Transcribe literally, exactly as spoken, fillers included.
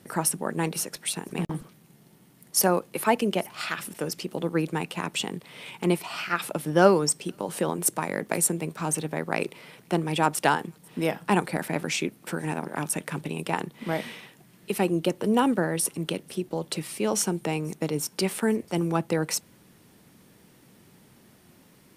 across the board, ninety-six percent male. Mm-hmm. So if I can get half of those people to read my caption, and if half of those people feel inspired by something positive I write, then my job's done. Yeah. I don't care if I ever shoot for another outside company again. Right. If I can get the numbers and get people to feel something that is different than what they're experiencing,